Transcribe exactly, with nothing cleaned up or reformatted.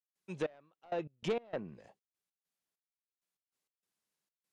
them again.